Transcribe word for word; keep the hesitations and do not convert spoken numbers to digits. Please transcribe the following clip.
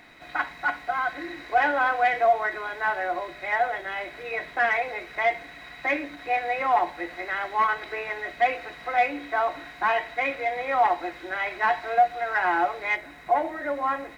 Well, I went over to another hotel, and I see a sign that said, safe in the office, and I wanted to be in the safest place, so I stayed in the office, and I got to looking around, and over to one